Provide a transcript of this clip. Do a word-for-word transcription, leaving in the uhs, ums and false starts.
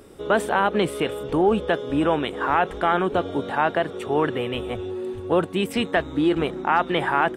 बस आपने सिर्फ दो ही तकबीरों में हाथ कानों तक उठाकर छोड़ देने हैं और तीसरी तकबीर में आपने हाथ